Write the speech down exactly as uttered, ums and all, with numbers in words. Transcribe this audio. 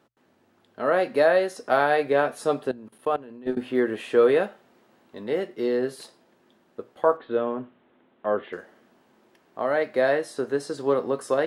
Alright guys, I got something fun and new here to show you, and it is the Park Zone Archer. Alright guys, so this is what it looks like.